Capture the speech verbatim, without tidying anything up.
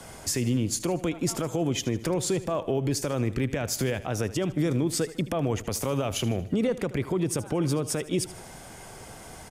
соединить стропы и страховочные тросы по обе стороны препятствия, а затем вернуться и помочь пострадавшему. Нередко приходится пользоваться и